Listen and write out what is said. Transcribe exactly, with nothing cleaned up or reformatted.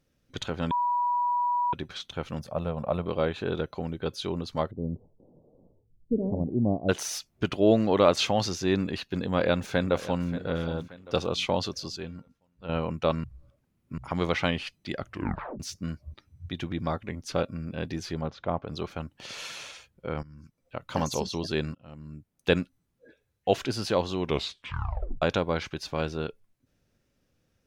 betreffen die, die betreffen uns alle und alle Bereiche der Kommunikation, des Marketings. Kann man immer als Bedrohung oder als Chance sehen. Ich bin immer eher ein Fan davon, äh, das als Chance zu sehen. Äh, und dann haben wir wahrscheinlich die aktuellsten B zwei B-Marketing-Zeiten, äh, die es jemals gab. Insofern ähm, ja, kann man es auch so sehen. Ähm, denn oft ist es ja auch so, dass Leiter beispielsweise